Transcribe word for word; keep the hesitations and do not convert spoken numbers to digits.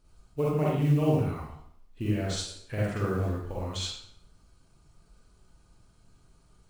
"What might you know now?" he asked after another pause.